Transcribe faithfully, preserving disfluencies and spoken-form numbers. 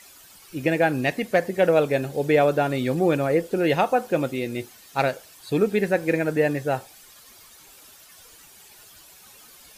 ඉගෙන ගන්න නැති පැතිකඩවල් ගැන ඔබේ අවධානය යොමු වෙනවා. ඒත් තුළ යහපත්කම තියෙන්නේ අර සුළු පිරිසක් ඉගෙන ගන්න දෙයක් නිසා